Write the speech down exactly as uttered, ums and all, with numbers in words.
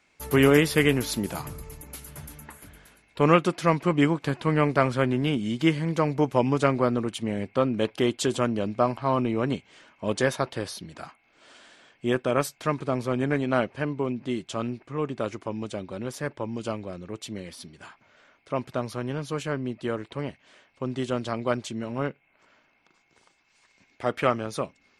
브이오에이 세계뉴스입니다. 도널드 트럼프 미국 대통령 당선인이 이 기 행정부 법무장관으로 지명했던 맷 게이츠 전 연방 하원 의원이 어제 사퇴했습니다. 이에 따라 트럼프 당선인은 이날 펜 본디 전 플로리다주 법무장관을 새 법무장관으로 지명했습니다. 트럼프 당선인은 소셜미디어를 통해 본디 전 장관 지명을 발표하면서